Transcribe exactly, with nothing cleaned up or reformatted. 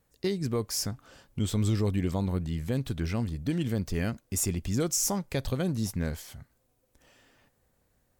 et Xbox. Nous sommes aujourd'hui le vendredi vingt-deux janvier deux mille vingt et un et c'est l'épisode cent quatre-vingt-dix-neuf.